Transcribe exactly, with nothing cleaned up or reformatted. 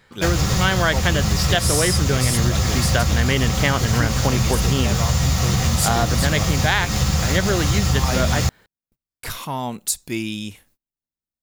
There was a time where I kind of stepped away from doing any Rooster Teeth stuff, and I made an account in around twenty fourteen. Uh, but then I came back. I never really used it. But I can't be